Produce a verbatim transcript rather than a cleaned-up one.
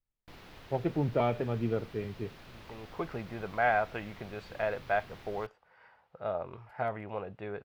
Poche puntate ma divertenti. You can quickly do the math, or you can just add it back and forth, um, however you want to do it.